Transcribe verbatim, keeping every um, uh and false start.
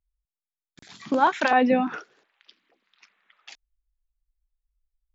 Лав Радио.